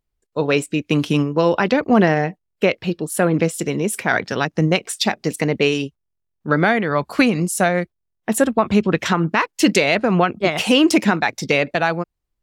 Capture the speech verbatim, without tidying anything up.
always be thinking, well, I don't want to get people so invested in this character. Like the next chapter is going to be Ramona or Quinn. So I sort of want people to come back to Deb and want yeah. be keen to come back to Deb, but I want